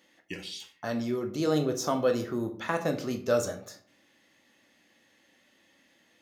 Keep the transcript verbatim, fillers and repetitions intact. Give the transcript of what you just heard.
Yes. And you're dealing with somebody who patently doesn't.